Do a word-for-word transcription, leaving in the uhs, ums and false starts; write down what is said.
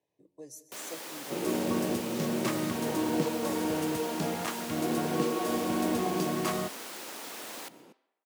was the second